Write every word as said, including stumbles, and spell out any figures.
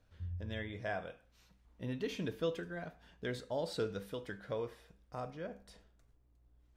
And there you have it. In addition to filter graph, there's also the filter coef object.